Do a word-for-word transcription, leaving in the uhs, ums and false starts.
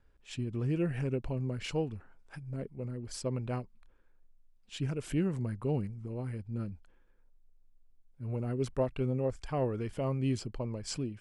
She had laid her head upon my shoulder that night when I was summoned out. She had a fear of my going, though I had none. And when I was brought to the North Tower, they found these upon my sleeve.